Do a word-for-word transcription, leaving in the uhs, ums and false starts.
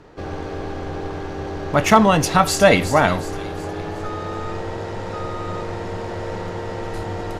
My tram lines have stayed, wow.